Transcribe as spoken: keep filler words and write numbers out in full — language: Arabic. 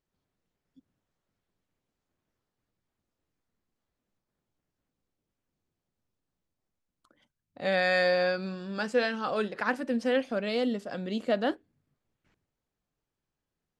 أم، مثلا هقولك، عارفة تمثال الحرية اللي في أمريكا ده؟